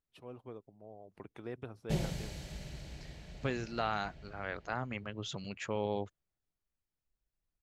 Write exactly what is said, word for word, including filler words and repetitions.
el juego, como por qué le empezaste a dedicar tiempo. Pues la, la verdad, a mí me gustó mucho